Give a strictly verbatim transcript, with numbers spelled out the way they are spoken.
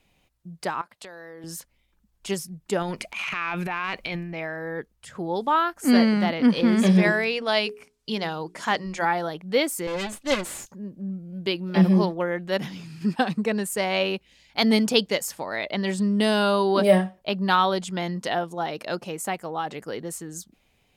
doctors just don't have that in their toolbox, that, mm, that it mm-hmm. is very like, you know, cut and dry, like this is this big medical mm-hmm. word that I'm not going to say, and then take this for it. And there's no yeah. acknowledgement of like, okay, psychologically, this is